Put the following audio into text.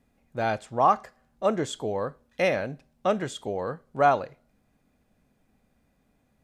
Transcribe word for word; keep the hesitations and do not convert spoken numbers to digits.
That's rock underscore and underscore rally.